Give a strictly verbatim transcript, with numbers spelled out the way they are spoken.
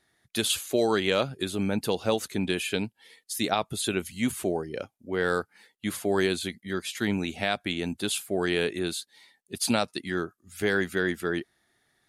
dysphoria is a mental health condition. It's the opposite of euphoria, where euphoria is you're extremely happy, and dysphoria is it's not that you're very, very, very